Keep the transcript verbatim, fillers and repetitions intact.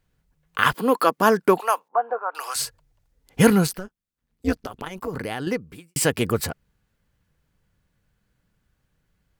आफ्नो कपाल टोक्न बन्द गर्नुहोस्। हेर्नुहोस् त, यो तपाईँको र्यालले भिजिसकेको छ।